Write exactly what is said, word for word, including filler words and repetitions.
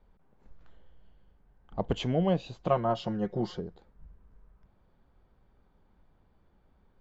А почему моя сестра наша мне кушает?